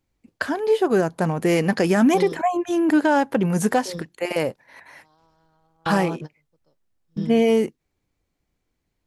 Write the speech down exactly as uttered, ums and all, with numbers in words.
管理職だったので、なんか辞めるタうん。イミングがやっぱり難しくうん。て、はああ、い。なるほど。うん。で、